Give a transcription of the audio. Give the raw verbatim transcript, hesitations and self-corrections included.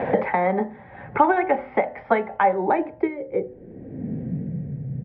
A ten, probably like a six. Like, I liked it. It